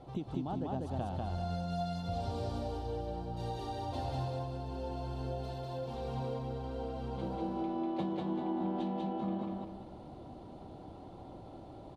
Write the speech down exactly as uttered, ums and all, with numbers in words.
Tip Madagaskar.